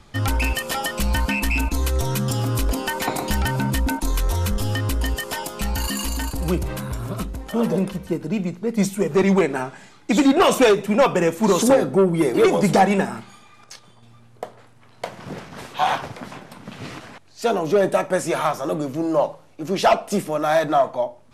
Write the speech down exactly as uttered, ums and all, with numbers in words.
Wait, no, don't keep yet. Read it. Let it swear very well now. If it did not swear, it will not be a food or so. Swear, go where? Leave the garden now. Si on a joué un tas de personnes house, on a besoin de knock. If we shout thief on our head now, call.